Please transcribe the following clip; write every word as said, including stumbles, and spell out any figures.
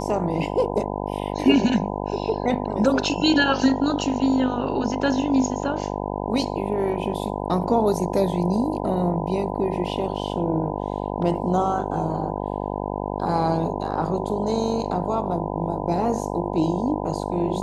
ça, mais... mais Donc bon. tu vis là, maintenant tu vis euh, aux États-Unis, c'est ça? Oui, je, je suis encore aux États-Unis, euh, bien que je cherche euh, maintenant à, à, à retourner, avoir ma, ma base au pays, parce que